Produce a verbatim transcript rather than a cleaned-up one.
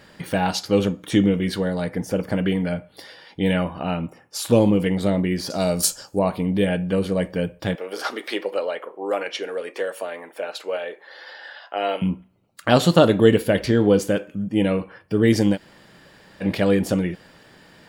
Fast. Those are two movies where, like, instead of kind of being the, you know, um, slow-moving zombies of Walking Dead, those are like the type of zombie people that like run at you in a really terrifying and fast way. Um, I also thought a great effect here was that, you know, the reason that and Kelly and some of these